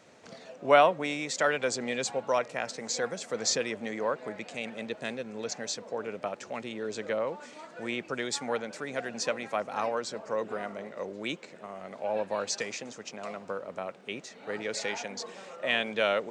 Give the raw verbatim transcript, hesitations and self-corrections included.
Well, we started as a municipal broadcasting service for the City of New York. We became independent and listener-supported about twenty years ago. We produce more than three hundred seventy-five hours of programming a week on all of our stations, which now number about eight radio stations. And uh,